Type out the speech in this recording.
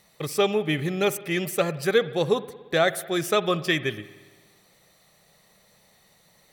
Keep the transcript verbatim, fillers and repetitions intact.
ବର୍ଷ ମୁଁ ବିଭିନ୍ନ ସ୍କିମ୍ ସାହାଯ୍ୟରେ ବହୁତ ଟ୍ୟାକ୍ସ ପଇସା ବଞ୍ଚେଇ ଦେଲି।